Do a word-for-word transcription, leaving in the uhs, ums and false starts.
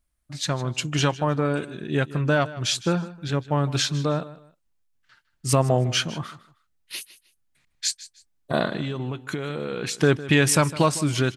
Ama çünkü Japonya'da yakında yapmıştı. Japonya dışında zam olmuş ama. İşte, e, yıllık e, işte P S N Plus ücret